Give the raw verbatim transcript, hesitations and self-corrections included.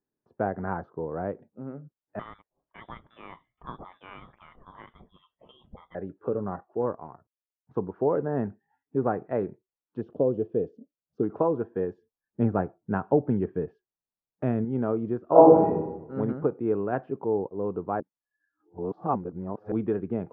It's back in high school, right? Mm-hmm. That he put on our forearm. So before then, he was like, hey, just close your fist. So we closed your fist, and he's like, now open your fist. And, you know, you just open it. Mm-hmm. When you put the electrical little device, well, we did it again.